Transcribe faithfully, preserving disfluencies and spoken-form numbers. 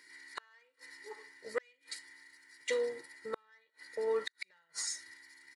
I went to my old class.